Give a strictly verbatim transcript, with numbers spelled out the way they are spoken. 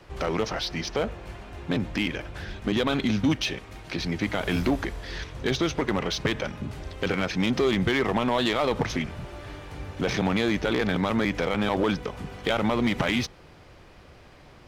¿Dictadura fascista? Mentira. Me llaman Il Duce, que significa el duque. Esto es porque me respetan. El renacimiento del Imperio Romano ha llegado por fin. La hegemonía de Italia en el mar Mediterráneo ha vuelto. He armado mi país